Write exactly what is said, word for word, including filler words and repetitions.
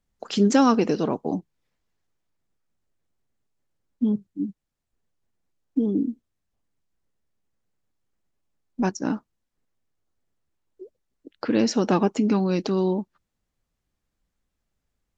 긴장하게 되더라고. 음, 음, 맞아. 그래서 나 같은 경우에도